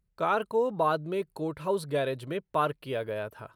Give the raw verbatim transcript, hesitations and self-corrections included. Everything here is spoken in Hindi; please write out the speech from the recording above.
कार को बाद में कोर्टहाउस गैरेज में पार्क किया गया था।